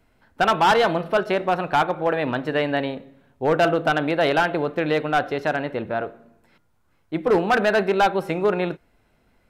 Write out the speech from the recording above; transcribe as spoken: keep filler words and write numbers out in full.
తన భార్య municipal chairperson కాకపోవడమే మంచిదైందని, ఓటర్లు తన మీద ఎలాంటి ఒత్తిడి లేకుండా చేశారని తెలిపారు. ఇప్పుడు ఉమ్మడి మెదక్ జిల్లాకు సింగూరు నీళ్లు